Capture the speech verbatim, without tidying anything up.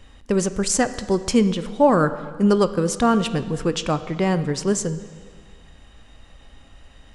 There was a perceptible tinge of horror in the look of astonishment with which Doctor Danvers listened.